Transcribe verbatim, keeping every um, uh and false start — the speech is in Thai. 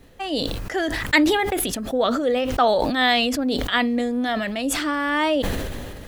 คืออันที่มันเป็นสีชมพูก็คือเลขโต๊ะไงส่วนอีกอันนึงอ่ะมันไม่ใช่